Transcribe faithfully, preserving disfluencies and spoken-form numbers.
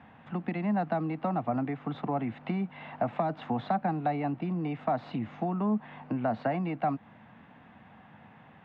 filoham-pirenena tamin'ny taona valo ambin'ny folo sy roa arivo ity fa tsy voasaka ny lay andiny ny faha sivifolo ny lazainy tamin'ny